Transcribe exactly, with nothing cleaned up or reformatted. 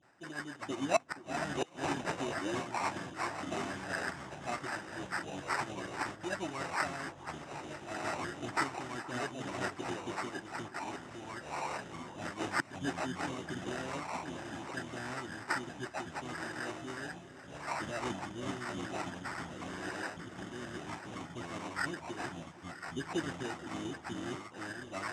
This is a